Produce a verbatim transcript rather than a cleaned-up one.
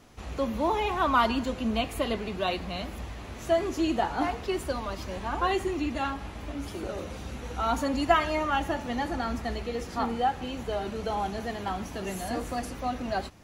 तो वो है हमारी जो कि नेक्स्ट सेलिब्रिटी ब्राइड है, संजीदा। Thank you so much Neha. हाय संजीदा। Thank you. संजीदा आई है हमारे साथ विनर्स अनाउंस करने के लिए। संजीदा please do the honours and announce the winners. So first of all congratulation.